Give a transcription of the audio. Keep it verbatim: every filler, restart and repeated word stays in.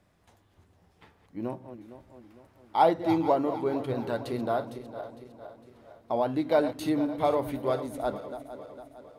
You know, I think we're not going to entertain that. Our legal team, part of it, what is at